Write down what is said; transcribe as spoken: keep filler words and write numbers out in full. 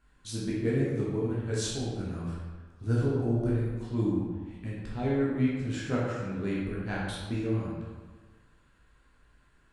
The beginning the woman has spoken of, little opening clue, entire reconstruction lay perhaps beyond.